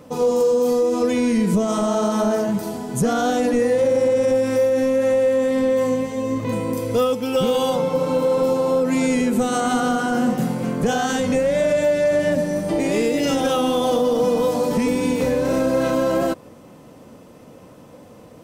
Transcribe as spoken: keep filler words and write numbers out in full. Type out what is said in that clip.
Glorify thy name. Oh, glorify thy name in all the earth.